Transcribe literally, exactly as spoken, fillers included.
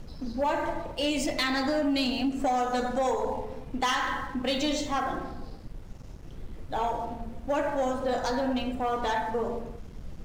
What is another name for the boat that bridges heaven? Now, what was the other name for that boat?